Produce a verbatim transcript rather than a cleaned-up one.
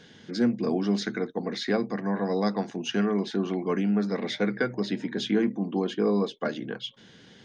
Exemple, usa el secret comercial per no revelar com funcionen els seus algoritmes de recerca, classificació i puntuació de les pàgines.